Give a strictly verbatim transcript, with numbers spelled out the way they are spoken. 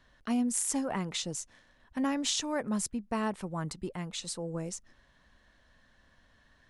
I am so anxious, and I am sure it must be bad for one to be anxious always.